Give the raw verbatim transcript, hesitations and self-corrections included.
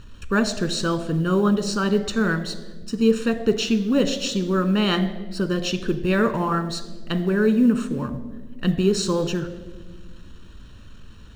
expressed herself in no undecided terms, to the effect that she wished she were a man so that she could bear arms and wear a uniform and be a soldier.